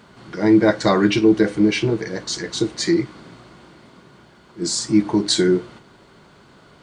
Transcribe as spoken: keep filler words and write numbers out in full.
going back to our original definition of x, x of t is equal to